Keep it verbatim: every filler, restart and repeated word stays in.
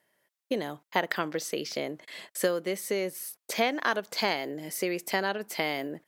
you know, had a conversation. So this is ten out of ten, series ten out of ten,